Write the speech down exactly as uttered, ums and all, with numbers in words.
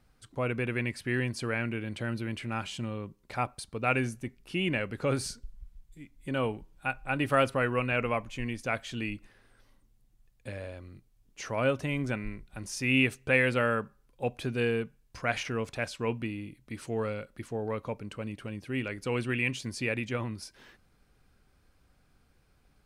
quite a bit of inexperience around it in terms of international caps, but that is the key now, because, you know, Andy Farrell's probably run out of opportunities to actually um, trial things and, and see if players are up to the pressure of Test rugby before a before a World Cup in twenty twenty-three. Like, it's always really interesting to see Eddie Jones